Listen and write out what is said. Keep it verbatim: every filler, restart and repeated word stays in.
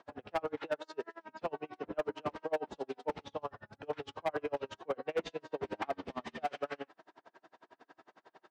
and the calorie deficit. He told me to never jump rope, so we focused on doing this cardio and this coordination so we can optimize fat burning.